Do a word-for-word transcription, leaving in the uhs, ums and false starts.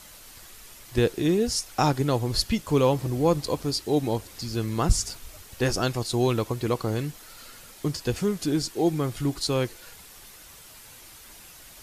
Der ist... Ah, genau, vom Speedcola-Raum von Wardens Office oben auf diesem Mast. Der ist einfach zu holen, da kommt ihr locker hin. Und der fünfte ist oben beim Flugzeug.